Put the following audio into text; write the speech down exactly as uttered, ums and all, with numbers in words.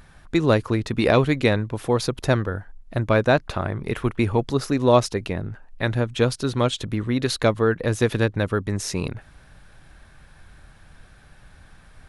be likely to be out again before September, and by that time it would be hopelessly lost again, and have just as much to be rediscovered as if it had never been seen.